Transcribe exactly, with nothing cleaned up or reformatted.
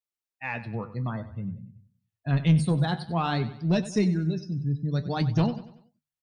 ads work, in my opinion. Uh, and so that's why, let's say you're listening to this and you're like, well, I don't